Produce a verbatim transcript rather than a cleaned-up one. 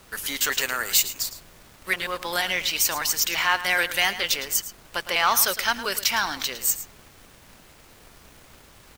for future generations. Renewable energy sources do have their advantages, but they also come with challenges.